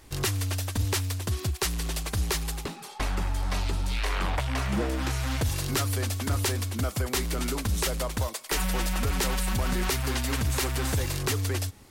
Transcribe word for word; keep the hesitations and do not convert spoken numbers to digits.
Nothing, nothing, nothing we can lose. I got pockets full of notes, money we can use. So just take your pick.